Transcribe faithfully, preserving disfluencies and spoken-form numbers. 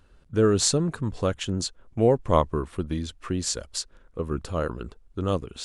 There are some complexions more proper for these precepts of retirement than others.